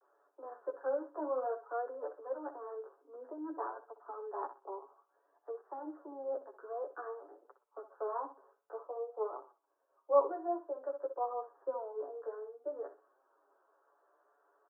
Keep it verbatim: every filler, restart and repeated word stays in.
Now suppose there were a party of little ants moving about upon that ball, and fancy it a great island, or perhaps the whole world. What would they think of the ball of film and growing bigger?